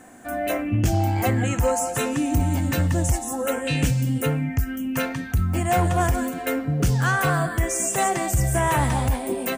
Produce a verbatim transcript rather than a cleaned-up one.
and leave us feel this way. You know what? I'll be satisfied.